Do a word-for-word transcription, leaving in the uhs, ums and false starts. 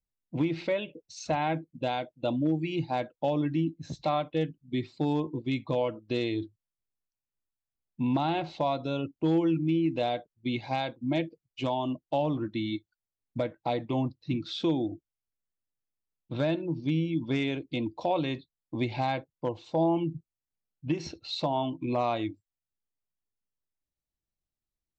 We felt sad that the movie had already started before we got there. My father told me that we had met John already, but I don't think so. When we were in college, we had performed this song live.